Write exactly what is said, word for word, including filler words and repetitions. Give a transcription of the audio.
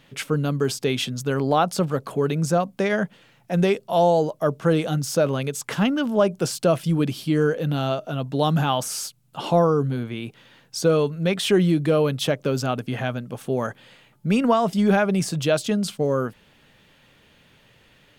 for number stations. There are lots of recordings out there, and they all are pretty unsettling. It's kind of like the stuff you would hear in a in a Blumhouse horror movie. So make sure you go and check those out if you haven't before. Meanwhile, if you have any suggestions for